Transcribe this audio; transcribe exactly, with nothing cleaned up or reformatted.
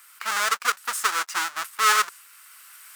Connecticut facility before